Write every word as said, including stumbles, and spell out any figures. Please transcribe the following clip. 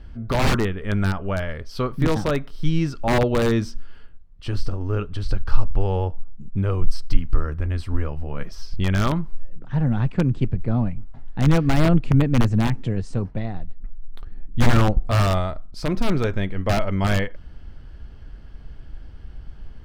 guarded in that way. So it feels yeah. like he's always just a little, just a couple notes deeper than his real voice, you know? I don't know. I couldn't keep it going. I know my own commitment as an actor is so bad. You know, uh, sometimes I think, and by my